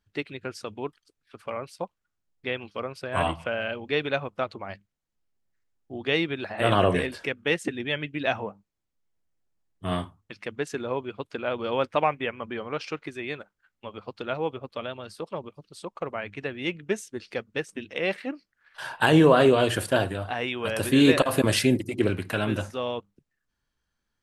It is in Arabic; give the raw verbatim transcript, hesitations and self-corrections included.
تكنيكال سبورت في فرنسا، جاي من فرنسا يعني ف... اه. وجايب القهوه بتاعته معاه، وجايب الح... يا نهار ال- ابيض. الكباس اللي بيعمل بيه القهوه. اه. الكباس اللي هو بيحط القهوه، هو طبعا بيعم- ما بيعملوش تركي زينا، ما بيحط القهوه، بيحط عليها ميه سخنه وبيحط السكر، وبعد كده بيكبس بالكباس للاخر. ايوه ايوه ايوه، شفتها دي اه. ايوه حتى ب- في لا كافي ماشين بتيجي بال- بالكلام ده. بالظبط.